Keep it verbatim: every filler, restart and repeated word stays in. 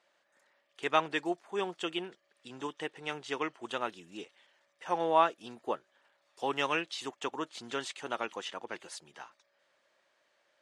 개방되고 포용적인 인도태평양 지역을 보장하기 위해 평화와 인권, 번영을 지속적으로 진전시켜 나갈 것이라고 밝혔습니다.